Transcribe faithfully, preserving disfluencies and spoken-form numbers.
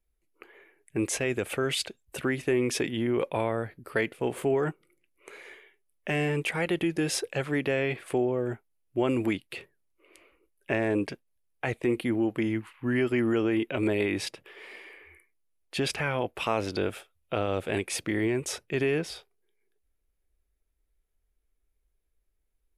and say the first three things that you are grateful for. And try to do this every day for one week. And I think you will be really, really amazed just how positive of an experience it is.